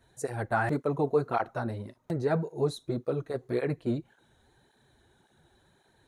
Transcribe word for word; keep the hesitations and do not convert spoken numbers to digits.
से हटाएं। पीपल को कोई काटता नहीं है। जब उस पीपल के पेड़ की